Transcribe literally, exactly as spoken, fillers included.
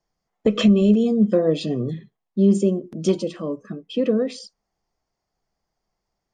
The Canadian version, using digital computers.